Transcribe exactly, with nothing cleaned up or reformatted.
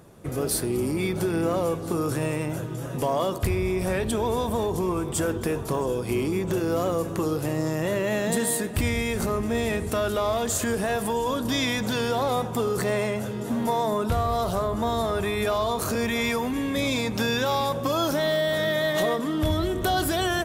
बस ईद आप हैं, बाकी है जो वो हुज्जत तौहीद आप हैं। जिसकी हमें तलाश है वो दीद आप हैं। मौला हमारी आखिरी उम्मीद आप हैं। हम